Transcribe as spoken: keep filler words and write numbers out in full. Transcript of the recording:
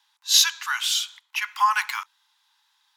Citrus japonica.